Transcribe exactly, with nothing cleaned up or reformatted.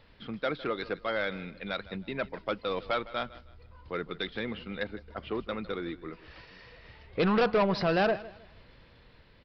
Es un tercio lo que se paga en, en la Argentina por falta de oferta, por el proteccionismo, es, un, es absolutamente ridículo. En un rato vamos a hablar